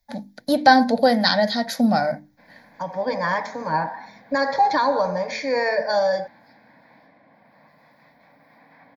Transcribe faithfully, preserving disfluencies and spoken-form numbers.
不一般不会拿着它出门儿。啊，不会拿它出门儿。那通常我们是呃